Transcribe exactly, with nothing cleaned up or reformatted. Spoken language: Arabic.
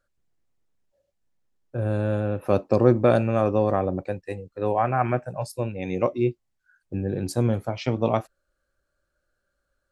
آه، فاضطريت بقى ان انا ادور على مكان تاني وكده. وانا عامه اصلا يعني رايي ان الانسان ما ينفعش يفضل قاعد